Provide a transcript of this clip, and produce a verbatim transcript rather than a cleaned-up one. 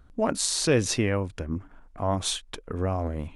What says he of them? Asked Raleigh.